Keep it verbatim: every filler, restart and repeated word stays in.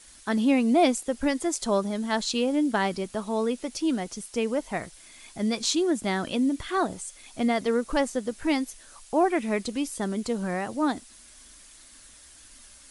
On hearing this, the princess told him how she had invited the holy Fatima to stay with her, and that she was now in the palace, and at the request of the prince ordered her to be summoned to her at once.